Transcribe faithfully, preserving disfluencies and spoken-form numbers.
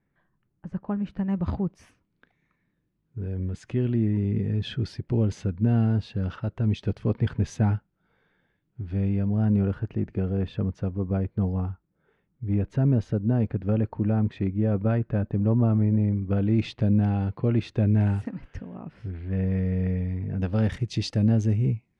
אז הכל משתנה בחוץ. זה מזכיר לי איזשהו סיפור על סדנה שאחת המשתתפות נכנסה, והיא אמרה, אני הולכת להתגרש, המצב בבית נורא. והיא יצאה מהסדנה, היא כתבה לכולם, כשהגיעה הביתה, אתם לא מאמינים, בעלי השתנה, הכל השתנה. זה מטורף. והדבר היחיד שהשתנה זה היא.